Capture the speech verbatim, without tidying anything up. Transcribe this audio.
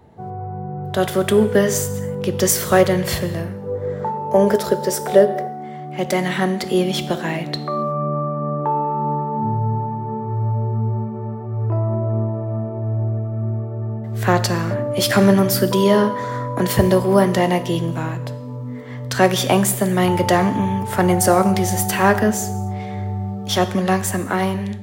Dort, wo du bist, gibt es Freude in Fülle. Ungetrübtes Glück hält deine Hand ewig bereit. Vater, ich komme nun zu dir und finde Ruhe in deiner Gegenwart. Trage ich Ängste in meinen Gedanken von den Sorgen dieses Tages? Ich atme langsam ein